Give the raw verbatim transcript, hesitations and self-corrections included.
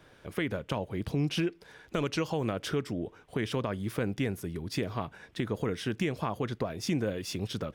费的召回通知。那么之后呢，车主会收到一份电子邮件哈，这个或者是电话或者短信的形式的